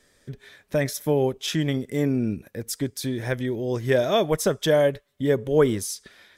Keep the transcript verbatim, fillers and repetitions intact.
Thanks for tuning in. It's good to have you all here. Oh, what's up, Jared? Yeah, boys.